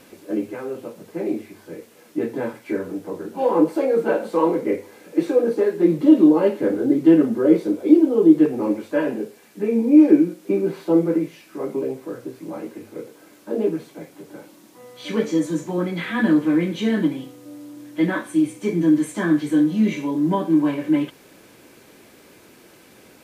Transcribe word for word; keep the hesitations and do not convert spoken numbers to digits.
And he gathers up the pennies, you see. You daft German bugger. Go on, sing us that song again. So instead, they did like him and they did embrace him, even though they didn't understand it. They knew he was somebody struggling for his livelihood, and they respected that. Schwitters was born in Hanover in Germany. The Nazis didn't understand his unusual modern way of making